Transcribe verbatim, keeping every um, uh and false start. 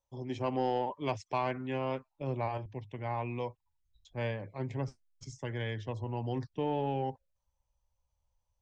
diciamo, la Spagna, eh, la- il Portogallo, cioè anche la stessa Grecia, sono molto